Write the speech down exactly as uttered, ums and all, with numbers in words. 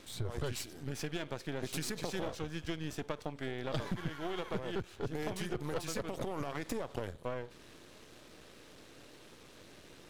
C'est ouais, tu, mais c'est bien parce qu'il a tu sais tu sais, il a choisi Johnny, il s'est pas trompé. Il a pas pris les gros, il a pas ouais. dit. Mais tu, mais tu sais pourquoi on l'a arrêté après ouais.